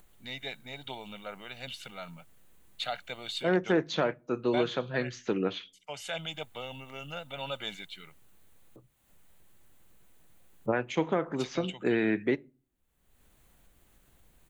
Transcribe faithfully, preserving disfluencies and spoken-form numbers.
Neyde, neyle dolanırlar böyle? Hamsterlar mı? Çarkta böyle sürekli Evet, dön. evet, çarkta Ben dolaşan hani hamsterlar. sosyal medya bağımlılığını ben ona benzetiyorum. Ben çok Gerçekten haklısın. çok kötü. Ee, be-